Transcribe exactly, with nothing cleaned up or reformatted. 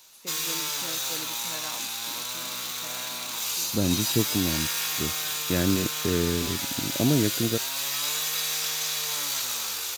Seveceğini düşünerek böyle bir karar almışsın. Okumamaya karar almışsın. Bence çok mantıklı. Yani e, ama yakın